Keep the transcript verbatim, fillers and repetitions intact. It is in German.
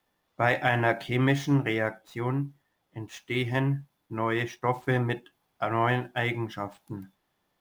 Bei einer chemischen Reaktion entstehen neue Stoffe mit neuen Eigenschaften.